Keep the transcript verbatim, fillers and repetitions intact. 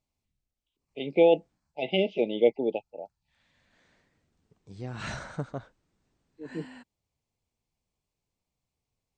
勉強大変ですよね、医学部だったら。いやー